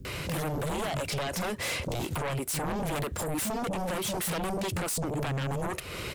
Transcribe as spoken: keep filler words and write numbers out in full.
Wenn Breyer erklärte, die Koalition werde prüfen, in welchen Fällen die Kostenübernahme notwendig